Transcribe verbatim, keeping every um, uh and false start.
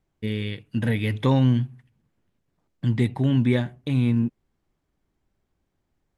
eh, reggaetón, de cumbia, en